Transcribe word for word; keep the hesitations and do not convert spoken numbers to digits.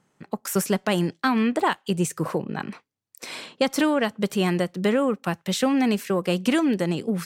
också släppa in andra i diskussionen. Jag tror att beteendet beror på att personen i fråga i grunden är